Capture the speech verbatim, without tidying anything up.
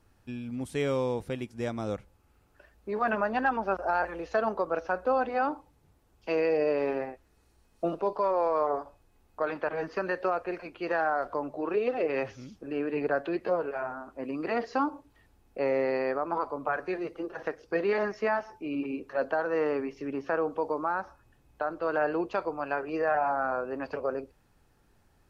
el Museo Félix de Amador? Y bueno, mañana vamos a, a realizar un conversatorio, eh, un poco con la intervención de todo aquel que quiera concurrir, es uh-huh. libre y gratuito la, el ingreso. Eh, vamos a compartir distintas experiencias y tratar de visibilizar un poco más tanto la lucha como la vida de nuestro colectivo.